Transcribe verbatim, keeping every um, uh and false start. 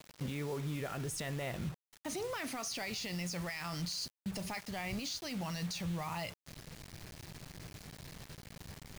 you or you to understand them? I think my frustration is around the fact that I initially wanted to write